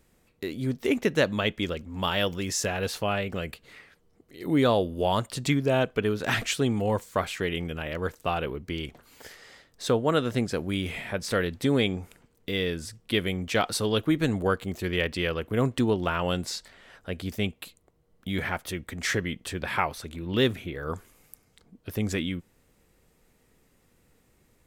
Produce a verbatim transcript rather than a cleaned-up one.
you'd think that that might be like mildly satisfying. Like we all want to do that, but it was actually more frustrating than I ever thought it would be. So one of the things that we had started doing is giving jobs. So like we've been working through the idea, like we don't do allowance. Like you think you have to contribute to the house, like you live here, the things that you